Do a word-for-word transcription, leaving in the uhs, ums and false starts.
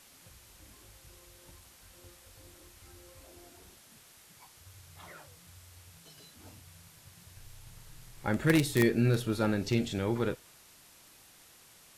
I'm pretty certain this was unintentional, but it